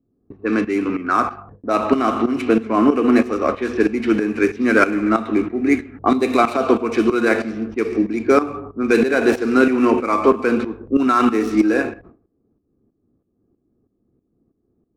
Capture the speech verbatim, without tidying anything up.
sisteme de iluminat, dar până atunci, pentru a nu rămâne fără acest serviciu de întreținere al iluminatului public, am declanșat o procedură de achiziție publică în vederea desemnării unui operator pentru un an de zile,